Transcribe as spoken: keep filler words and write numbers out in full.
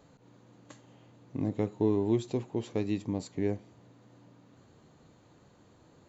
на какую выставку сходить в москве